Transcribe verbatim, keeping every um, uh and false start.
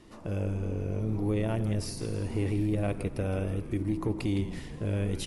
uh, guean ez herriak eta et publikoki uh,